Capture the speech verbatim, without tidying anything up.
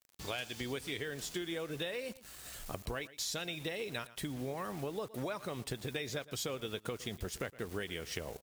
Glad to be with you here in studio today. A bright, sunny day, not too warm. Well, look, welcome to today's episode of the Coaching Perspective Radio Show.